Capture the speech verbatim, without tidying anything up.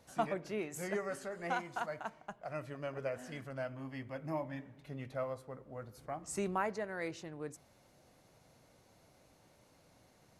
Oh, geez. So you're a certain age, like, I don't know if you remember that scene from that movie, but no, I mean, can you tell us what, what it's from? See, my generation would